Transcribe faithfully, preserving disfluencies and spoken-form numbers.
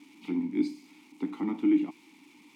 ist, der kann natürlich auch